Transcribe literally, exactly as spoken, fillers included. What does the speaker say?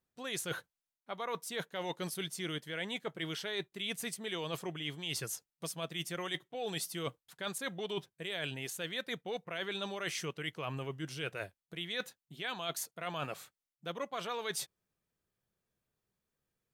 Плейсах. Оборот тех, кого консультирует Вероника, превышает тридцать миллионов рублей в месяц. Посмотрите ролик полностью. В конце будут реальные советы по правильному расчету рекламного бюджета. Привет, я Макс Романов. Добро пожаловать...